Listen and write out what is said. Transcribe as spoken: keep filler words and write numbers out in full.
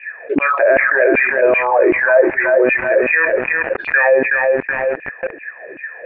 Not accurately know exactly when it